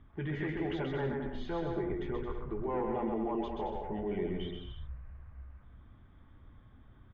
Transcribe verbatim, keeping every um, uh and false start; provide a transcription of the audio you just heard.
The defeat also meant Selby took the world number one spot from Williams.